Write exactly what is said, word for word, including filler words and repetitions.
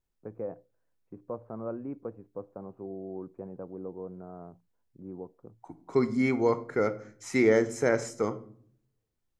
perché si spostano da lì, poi si spostano sul pianeta quello con eh, gli Ewok. Co- con gli Ewok, sì, è il sesto.